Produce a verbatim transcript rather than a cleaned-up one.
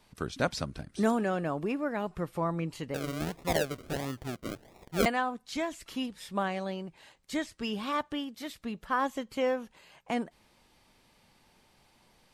first step sometimes. No, no, no. We were out performing today, and that's what I was telling people. You know, just keep smiling. Just be happy. Just be positive. And